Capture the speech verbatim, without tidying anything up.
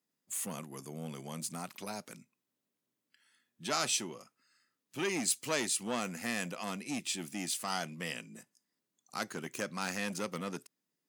front were the only ones not clapping. "Joshua, please place one hand on each of these fine men." I could have kept my hands up another